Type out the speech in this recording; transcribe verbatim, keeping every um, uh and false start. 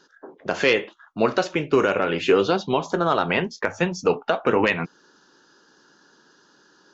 De fet, moltes pintures religioses mostren elements que sens dubte provenen